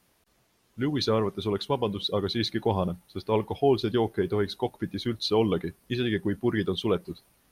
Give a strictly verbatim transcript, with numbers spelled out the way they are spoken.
Lewise arvates oleks vabandus aga siiski kohane, sest alkohoolseid jooke ei tohiks kokpitis üldse ollagi, isegi kui purgid on suletud.